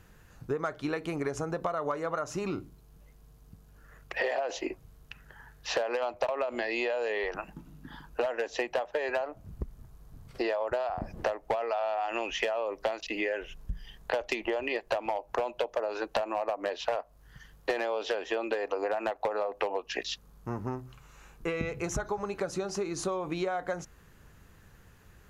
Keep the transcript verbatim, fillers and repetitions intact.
de maquilas que ingresan de Paraguay a Brasil. Es así. Se ha levantado la medida de la receta federal y ahora, tal cual ha anunciado el canciller Castiglioni, estamos prontos para sentarnos a la mesa de negociación del gran acuerdo automotriz. Uh-huh. eh, esa comunicación se hizo vía canciller.